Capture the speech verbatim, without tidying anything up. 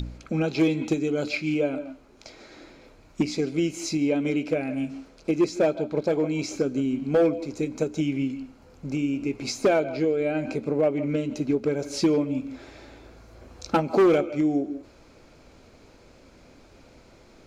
un agente della C I A, i servizi americani, ed è stato protagonista di molti tentativi di depistaggio e anche probabilmente di operazioni ancora più